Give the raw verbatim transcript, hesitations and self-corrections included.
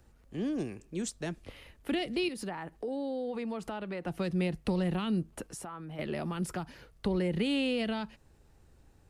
Mm, just det. För det, det är ju sådär, åh, vi måste arbeta för ett mer tolerant samhälle och man ska tolerera